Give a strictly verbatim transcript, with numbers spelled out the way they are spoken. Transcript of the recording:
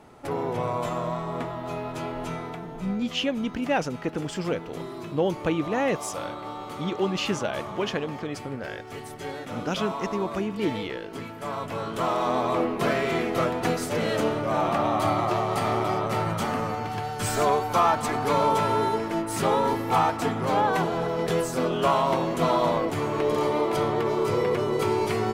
ничем не привязан к этому сюжету, но он появляется, и он исчезает. Больше о нем никто не вспоминает. Но даже это его появление...